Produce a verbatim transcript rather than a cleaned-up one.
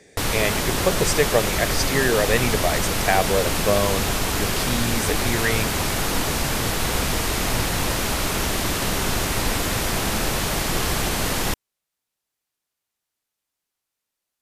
And you can put the sticker on the exterior of any device, a tablet, a phone, your keys, a keyring.